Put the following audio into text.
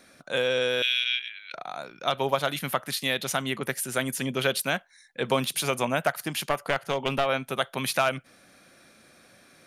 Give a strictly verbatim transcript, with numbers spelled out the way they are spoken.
albo uważaliśmy faktycznie czasami jego teksty za nieco niedorzeczne, bądź przesadzone. Tak w tym przypadku, jak to oglądałem, to tak pomyślałem,